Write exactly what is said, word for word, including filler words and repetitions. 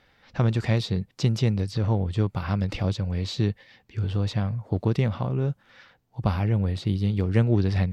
他们就开始渐渐的之后，我就把他们调整为是，比如说像火锅店好了，我把它认为是一间有任务的餐